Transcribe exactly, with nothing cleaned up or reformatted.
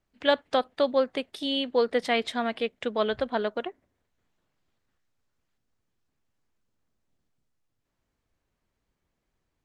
বিপ্লব তত্ত্ব বলতে কি বলতে চাইছো আমাকে একটু বলো তো ভালো করে।